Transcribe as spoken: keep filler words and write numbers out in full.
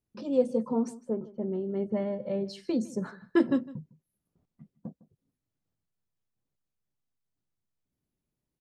Queria ser constante também, mas é é difícil.